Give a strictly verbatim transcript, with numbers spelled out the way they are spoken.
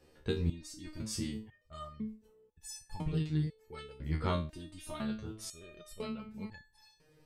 that means you can see um, it's completely random. You can't uh, define it, it's, uh, it's random. Okay.